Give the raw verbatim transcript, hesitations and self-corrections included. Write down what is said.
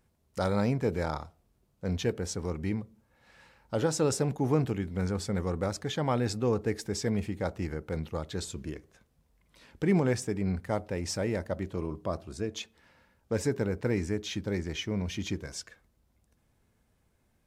Dar înainte de a începe să vorbim, aș vrea să lăsăm cuvântul lui Dumnezeu să ne vorbească și am ales două texte semnificative pentru acest subiect. Primul este din cartea Isaia, capitolul patruzeci, versetele treizeci și treizeci și unu și citesc.